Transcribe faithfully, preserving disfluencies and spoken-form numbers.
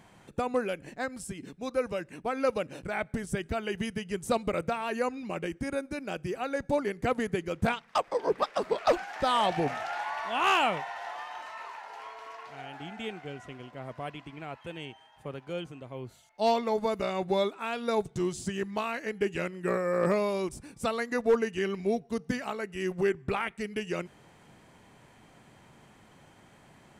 தமிழன் எம்சி முதல்வன் வல்லவன் ராப்பிசை கலை வீதியின் சம்பிரதாயம் மடை திறந்து நதி அலை போல் என் கவிதைகள் தாவும். And Indian girls எங்களுக்காக பாடிட்டீங்கன்னா அத்தனை for the girls in the house. All over the world I love to see my Indian girls. சலங்கை ஒளியில் மூக்குத்தி அழகி with black Indian.